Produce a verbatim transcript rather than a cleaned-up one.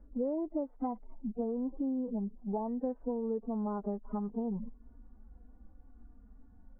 Where does that dainty and wonderful little mother come in?